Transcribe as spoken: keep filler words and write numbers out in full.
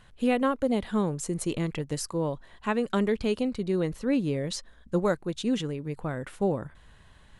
He had not been at home since he entered the school, having undertaken to do in three years the work which usually required four.